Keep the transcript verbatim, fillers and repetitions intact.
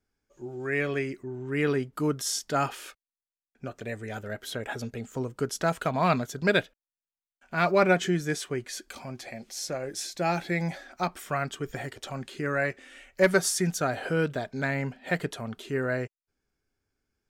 Really, really good stuff. Not that every other episode hasn't been full of good stuff. Come on, let's admit it. Uh, why did I choose this week's content? So, starting up front with the Hecaton Kyrie. Ever since I heard that name, Hecaton Kyrie,